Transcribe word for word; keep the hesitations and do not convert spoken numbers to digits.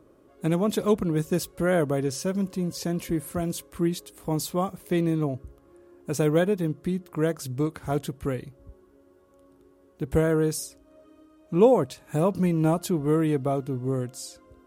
And I want to open with this prayer by the seventeenth century French priest François Fénelon, as I read it in Pete Greig's book How to Pray. The prayer is, Lord, help me not to worry about the words.